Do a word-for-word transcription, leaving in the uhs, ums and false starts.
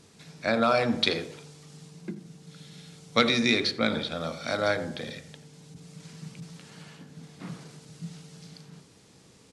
anointed. What is the explanation of anointed?